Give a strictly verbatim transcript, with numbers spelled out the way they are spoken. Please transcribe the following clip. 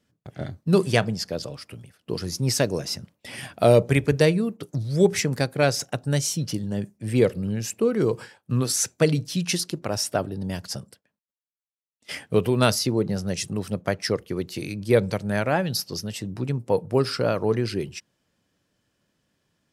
Ну, я бы не сказал, что миф, тоже не согласен. Преподают, в общем, как раз относительно верную историю, но с политически проставленными акцентами. Вот у нас сегодня, значит, нужно подчеркивать гендерное равенство, значит, будем больше о роли женщин.